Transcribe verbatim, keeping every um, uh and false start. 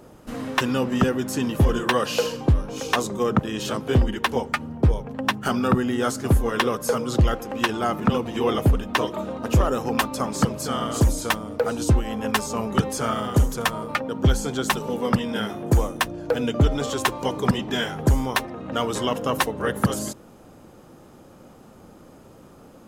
Cannot be everything for the rush. As God the champagne with the pop. I'm not really asking for a lot. I'm just glad to be alive and not be all up for the talk. I try to hold my tongue sometimes. sometimes. I'm just waiting in the some good time. The blessing just to over me now. What? And the goodness just to buckle me down. Come on. Now it's lobster for breakfast.